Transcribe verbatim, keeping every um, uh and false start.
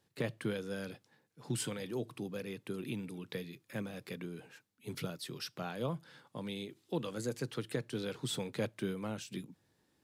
kétezer-huszonegy októberétől indult egy emelkedő inflációs pálya, ami oda vezetett, hogy kétezer-huszonkettő második